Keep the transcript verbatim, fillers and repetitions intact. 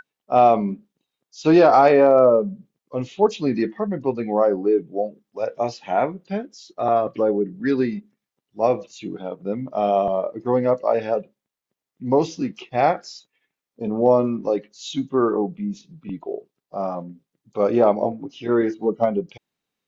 Um, so yeah, I uh, unfortunately the apartment building where I live won't let us have pets, uh, but I would really love to have them. Uh, growing up, I had mostly cats and one like super obese beagle. Um, but yeah, I'm, I'm curious what kind of pet.